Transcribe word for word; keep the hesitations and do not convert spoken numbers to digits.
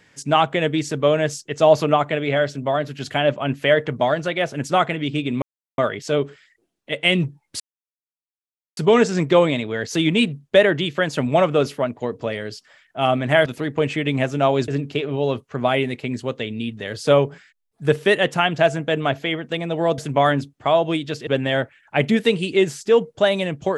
It's not going to be Sabonis. It's also not going to be Harrison Barnes, which is kind of unfair to Barnes, I guess. And it's not going to be Keegan Murray. So, and Sabonis isn't going anywhere. So you need better defense from one of those front court players. Um, and Harris, the three-point shooting hasn't always isn't capable of providing the Kings what they need there. So the fit at times hasn't been my favorite thing in the world. Harrison Barnes probably just been there. I do think he is still playing an important